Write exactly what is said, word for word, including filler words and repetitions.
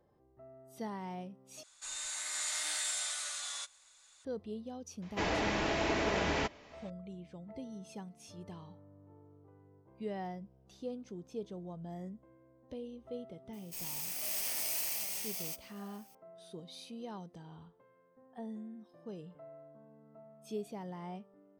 在特别邀请大家为孔丽荣的意向祈祷，愿天主借着我们卑微的代祷，赐给他所需要的恩惠。接下来